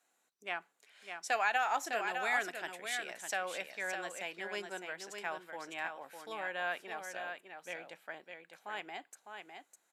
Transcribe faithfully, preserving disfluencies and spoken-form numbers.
Yeah. Yeah. So I don't, also so don't know don't, where in the country she is. So if you're in, let's say, New England versus California or Florida, you know, so you know, very different, very different climate. Climate.